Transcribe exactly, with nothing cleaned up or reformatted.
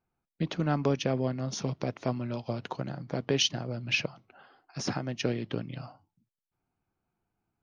میتونم با جوانان صحبت و ملاقات کنم و بشنومشان از همه جای دنیا.